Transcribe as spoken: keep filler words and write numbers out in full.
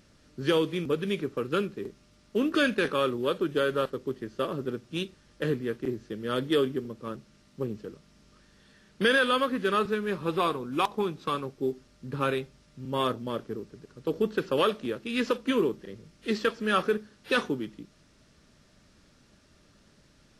ज़ियाउद्दीन मदनी के फर्जंद थे। उनका इंतकाल हुआ तो जायदाद का कुछ हिस्सा हजरत की अहलिया के हिस्से में आ गया और ये मकान वहीं चला। मैंने अल्लामा के जनाजे में हजारों लाखों इंसानों को ढारे मार मार के रोते देखा, तो खुद से सवाल किया कि ये सब क्यों रोते हैं, इस शख्स में आखिर क्या खूबी थी।